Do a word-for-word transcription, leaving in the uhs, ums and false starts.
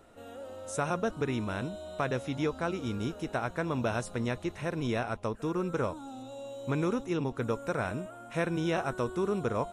Sahabat beriman, pada video kali ini kita akan membahas penyakit hernia atau turun berok. Menurut ilmu kedokteran, hernia atau turun berok